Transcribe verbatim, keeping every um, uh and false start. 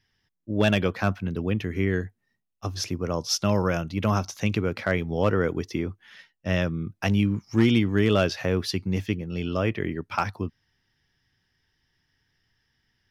when I go camping in the winter here, obviously with all the snow around, you don't have to think about carrying water out with you. Um, and you really realize how significantly lighter your pack will be.